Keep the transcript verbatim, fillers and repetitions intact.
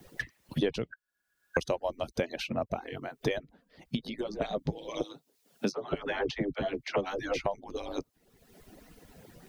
ugye csak most vannak teljesen a pálya mentén. Így igazából ez a nagyon elcsépelt családias hangulat